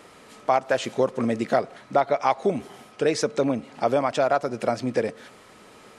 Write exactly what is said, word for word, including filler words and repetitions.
partea și corpul medical. Dacă acum trei săptămâni avem acea rată de transmitere